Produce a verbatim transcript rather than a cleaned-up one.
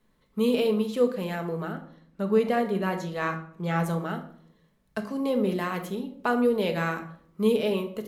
နေအိမ်မီရှို့ခံရမှုမှာမကွေးတိုင်းဒေသကြီးကအများဆုံးပါအခုနှစ်မေလအထိပေါက်မြို့နယ်ကနေအိမ်တစ်